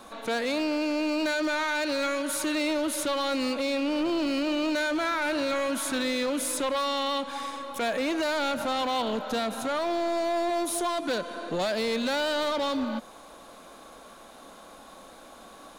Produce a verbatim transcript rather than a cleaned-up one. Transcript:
فإن مع العسر يسرا إن مع العسر يسرا فإذا فرغت فانصب وإلى ربك